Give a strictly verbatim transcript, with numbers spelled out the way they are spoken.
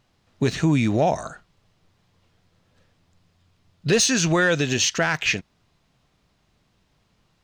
with who you are. This is where the distraction